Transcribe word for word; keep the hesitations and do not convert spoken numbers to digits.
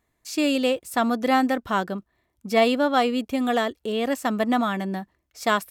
ഏഷ്യയിലെ സമുദ്രാന്തർഭാഗം ജൈവവൈവിധ്യങ്ങളാൽ ഏറെ സമ്പന്നമാണെന്ന് ശാസ്ത്രജ്ഞർ